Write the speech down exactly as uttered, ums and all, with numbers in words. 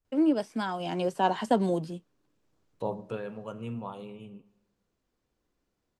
ابني بسمعه يعني، بس على حسب مودي. طب مغنيين معينين؟